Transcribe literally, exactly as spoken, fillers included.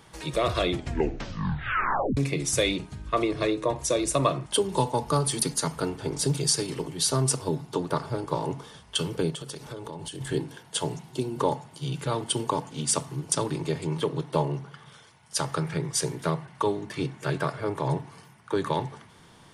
而家係六星期四，下面係國際新聞。中國國家主席習近平星期四六月三十號到達香港，準備出席香港主權從英國移交中國二十五週年嘅慶祝活動。習近平乘搭高鐵抵達香港，據講